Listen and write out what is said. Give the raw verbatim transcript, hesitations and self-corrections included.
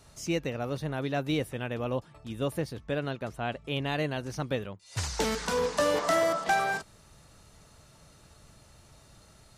siete grados en Ávila, diez en Arévalo y doce se esperan alcanzar en Arenas de San Pedro.